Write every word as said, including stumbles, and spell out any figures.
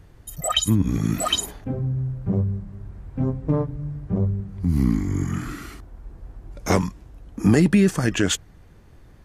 Hmm. Hmm. Um, maybe if I just